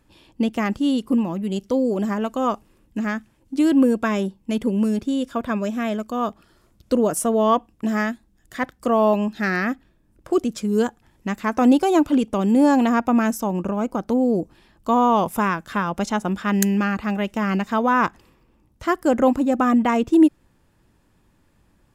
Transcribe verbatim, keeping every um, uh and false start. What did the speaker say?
ในการที่คุณหมออยู่ในตู้นะคะแล้วก็นะคะยื่นมือไปในถุงมือที่เขาทำไว้ให้แล้วก็ตรวจสวอปนะคะคัดกรองหาผู้ติดเชื้อนะคะตอนนี้ก็ยังผลิตต่อเนื่องนะคะประมาณสองร้อยกว่าตู้ก็ฝากข่าวประชาสัมพันธ์มาทางรายการนะคะว่าถ้าเกิดโรงพยาบาลใดที่มี